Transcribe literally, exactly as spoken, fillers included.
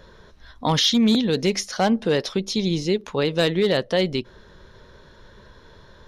En chimie, le dextrane peut être utilisé pour évaluer la taille des